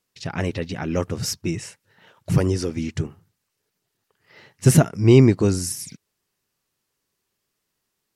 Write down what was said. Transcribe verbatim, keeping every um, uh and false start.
anahitaji a lot of space kufanya hizo vitu. Sasa mimi because